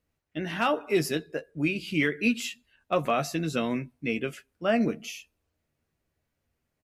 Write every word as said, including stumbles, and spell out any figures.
And how is it that we hear each of us in his own native language?